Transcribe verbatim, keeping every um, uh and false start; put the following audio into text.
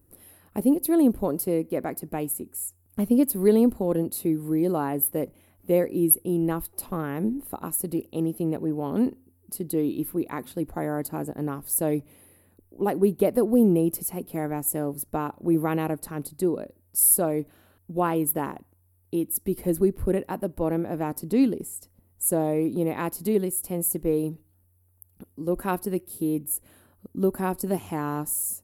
I think it's really important to get back to basics. I think it's really important to realize that there is enough time for us to do anything that we want to do if we actually prioritize it enough. So like we get that we need to take care of ourselves, but we run out of time to do it. So why is that? It's because we put it at the bottom of our to-do list. So, you know, our to-do list tends to be look after the kids, look after the house,